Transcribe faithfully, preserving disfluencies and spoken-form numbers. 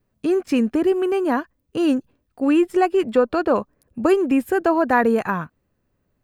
ᱤᱧ ᱪᱤᱱᱛᱟᱹ ᱨᱮ ᱢᱤᱱᱟᱹᱧᱟ ᱤᱧ ᱠᱩᱭᱤᱡᱽ ᱞᱟᱹᱜᱤᱫ ᱡᱚᱛᱚ ᱫᱚ ᱵᱟᱹᱧ ᱫᱤᱥᱟᱹ ᱫᱚᱦᱚ ᱫᱟᱲᱮᱭᱟᱜᱼᱟ ᱾